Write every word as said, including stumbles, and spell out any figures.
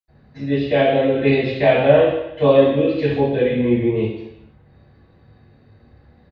دیدش کردن و لهش کردن تا امروز که خب دارید میبینید.